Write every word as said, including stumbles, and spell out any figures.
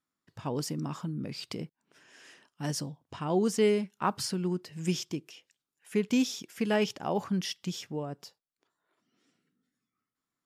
Pause machen möchte. Also Pause, absolut wichtig. Für dich vielleicht auch ein Stichwort.